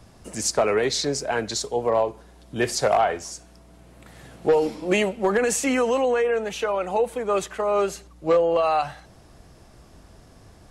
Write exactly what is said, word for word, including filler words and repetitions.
discolorations and just overall lifts her eyes. Well, Lee, we're going to see you a little later in the show, and hopefully those crows will uh,